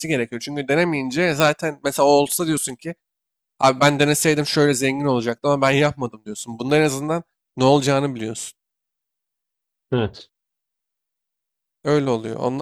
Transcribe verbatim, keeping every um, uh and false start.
gerekiyor. Çünkü denemeyince zaten mesela o olsa diyorsun ki abi ben deneseydim şöyle zengin olacaktım ama ben yapmadım diyorsun. Bunda en azından ne olacağını biliyorsun. Evet. Öyle oluyor. Ondan